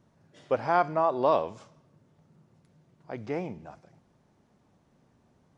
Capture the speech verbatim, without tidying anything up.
but have not love, I gain nothing.